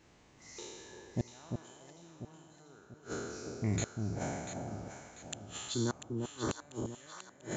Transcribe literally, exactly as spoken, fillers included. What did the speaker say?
So now,